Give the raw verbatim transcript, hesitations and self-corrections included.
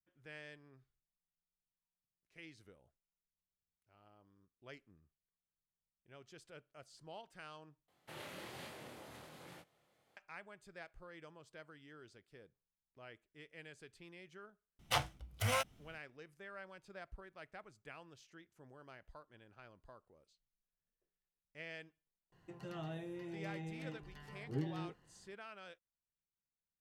than Kaysville, um, Layton. You know, just a, a small town. I went to that parade almost every year as a kid. Like, and as a teenager, when I lived there, I went to that parade. Like, that was down the street from where my apartment in Highland Park was. And the idea that we can't go out, sit on a